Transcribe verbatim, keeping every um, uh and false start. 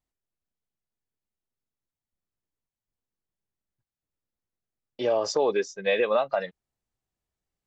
いや、そうですね。でもなんかね、